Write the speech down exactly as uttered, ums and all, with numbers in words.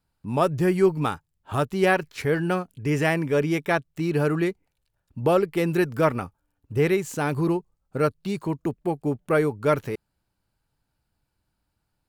मध्य युगमा हतियार छेड्न डिजाइन गरिएका तिरहरूले बल केन्द्रित गर्न धेरै साँघुरो र तिखो टुप्पोको प्रयोग गर्थे।